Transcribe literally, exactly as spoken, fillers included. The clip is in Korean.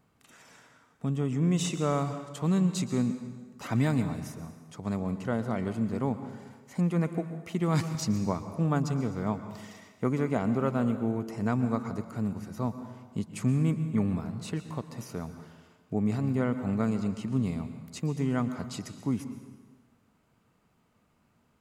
먼저 윤미 씨가 저는 지금 담양에 와 있어요. 저번에 원키라에서 알려준 대로 생존에 꼭 필요한 짐과 콩만 챙겨서요. 여기저기 안 돌아다니고 대나무가 가득한 곳에서 이 중립용만 실컷 했어요. 몸이 한결 건강해진 기분이에요. 친구들이랑 같이 듣고 있...